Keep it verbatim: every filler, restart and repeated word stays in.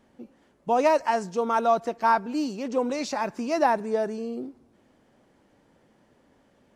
باید از جملات قبلی یه جمله شرطیه در بیاریم